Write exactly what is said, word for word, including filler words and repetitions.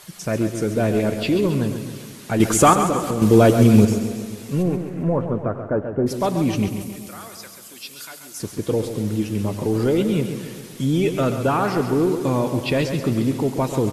царицы Дарьи Арчиловны. Александр, он был одним из, ну, можно так сказать, что из подвижников Петра, во всяком случае, находился в Петровском ближнем окружении и даже был участником Великого посольства.